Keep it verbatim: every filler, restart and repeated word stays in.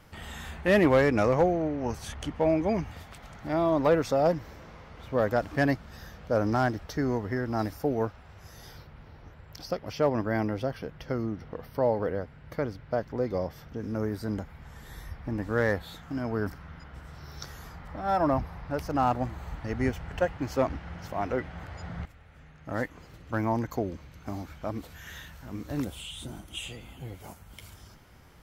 Anyway, another hole. Let's keep on going. Now on the later side, that's where I got the penny. Got a ninety-two over here, ninety-four. I stuck my shovel in the ground. There's actually a toad or a frog right there. I cut his back leg off. Didn't know he was in the in the grass. You know, weird. I don't know. That's an odd one. Maybe he was protecting something. Let's find out. All right, bring on the cool. Oh, I'm I'm in the sunshade. There we go.